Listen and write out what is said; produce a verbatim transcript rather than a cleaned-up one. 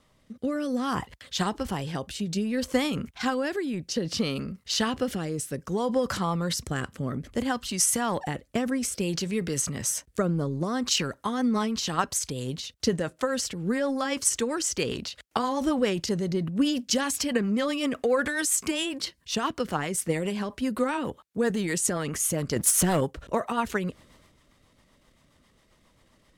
or a lot. Shopify helps you do your thing, however you cha-ching. Shopify is the global commerce platform that helps you sell at every stage of your business. From the launch your online shop stage to the first real-life store stage, all the way to the did we just hit a million orders stage. Shopify's there to help you grow. Whether you're selling scented soap or offering